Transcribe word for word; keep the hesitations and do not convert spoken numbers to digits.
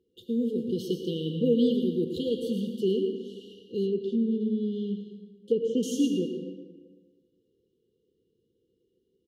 trouve que c'est un beau livre de créativité euh, qui, qui est accessible